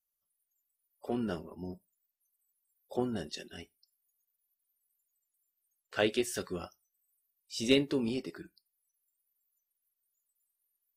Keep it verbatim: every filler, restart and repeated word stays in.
困難はもう困難じゃない。解決策は自然と見えてくる。